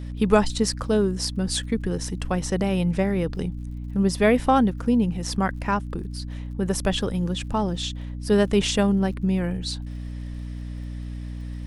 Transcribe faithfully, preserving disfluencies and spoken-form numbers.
He brushed his clothes most scrupulously twice a day invariably, and was very fond of cleaning his smart calf boots with a special English polish, so that they shone like mirrors.